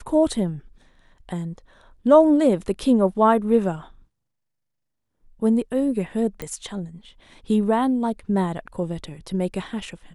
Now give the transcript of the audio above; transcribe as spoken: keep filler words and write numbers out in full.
caught him, and long live the king of Wide River. When the ogre heard this challenge, he ran like mad at Corvetto to make a hash of him.